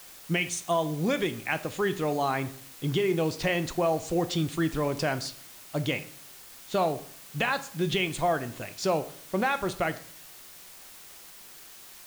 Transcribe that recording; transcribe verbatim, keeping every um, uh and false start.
makes a living at the free throw line and getting those ten, twelve, fourteen free throw attempts a game. So that's the James Harden thing. So from that perspective,